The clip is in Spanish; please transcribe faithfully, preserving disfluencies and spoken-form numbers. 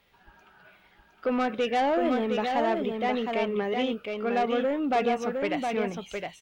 Como agregado de la Embajada Británica en Madrid, colaboró en varias operaciones.